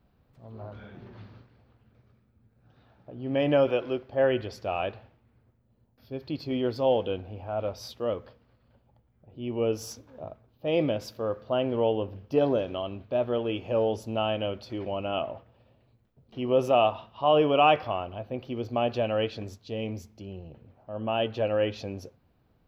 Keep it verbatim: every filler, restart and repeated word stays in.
Amen. You may know that Luke Perry just died, fifty-two years old, and he had a stroke. He was uh, famous for playing the role of Dylan on Beverly Hills nine oh two one oh. He was a Hollywood icon. I think he was my generation's James Dean, or my generation's